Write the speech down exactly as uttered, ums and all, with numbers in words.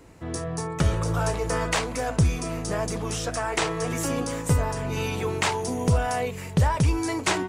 Di ko kaya natanggapin na di mo siya kayang alisin sa iyong buhay. Laging nandyan